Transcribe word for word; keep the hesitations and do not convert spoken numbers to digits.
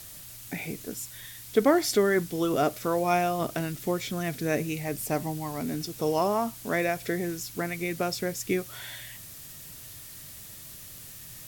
I hate this. Jabbar's story blew up for a while, and unfortunately after that he had several more run-ins with the law right after his renegade bus rescue.